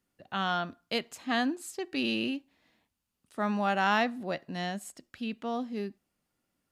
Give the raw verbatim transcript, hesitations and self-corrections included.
um, it tends to be, from what I've witnessed, people who